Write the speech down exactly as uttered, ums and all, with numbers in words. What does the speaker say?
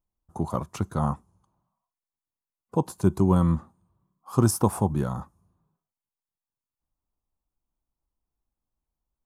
Kucharczyka pod tytułem Chrystofobia.